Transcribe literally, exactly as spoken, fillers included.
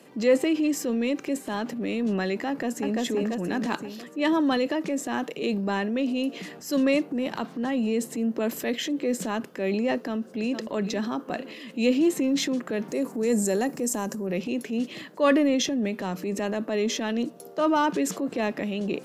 जैसे ही सुमित के साथ में मलिका का सीन शूट होना था, यहाँ मलिका के साथ एक बार में ही सुमित ने अपना ये सीन परफेक्शन के साथ कर लिया कंप्लीट। और जहाँ पर यही सीन शूट करते हुए झलक के साथ हो रही थी कोऑर्डिनेशन में काफ़ी ज़्यादा परेशानी। तो अब आप इसको क्या कहेंगे?